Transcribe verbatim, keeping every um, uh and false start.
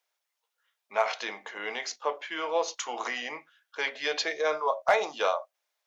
Nach dem Königspapyrus Turin regierte er nur ein Jahr.